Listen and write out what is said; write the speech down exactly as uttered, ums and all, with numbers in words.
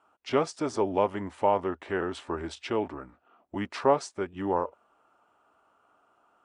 Just as a loving father cares for his children, we trust that you are